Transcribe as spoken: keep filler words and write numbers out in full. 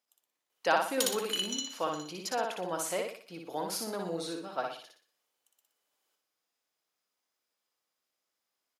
Dafür wurde ihm von Dieter Thomas Heck die bronzene Muse überreicht.